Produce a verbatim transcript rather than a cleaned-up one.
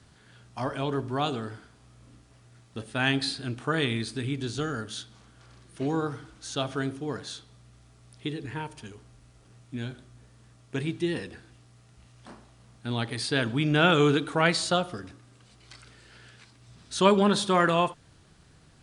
our elder brother the thanks and praise that he deserves for suffering for us. He didn't have to, you know, but he did. And like I said, we know that Christ suffered. So I want to start off